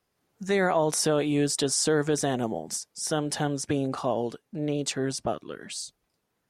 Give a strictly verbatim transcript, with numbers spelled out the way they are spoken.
They are also used as service animals, sometimes being called "nature's butlers".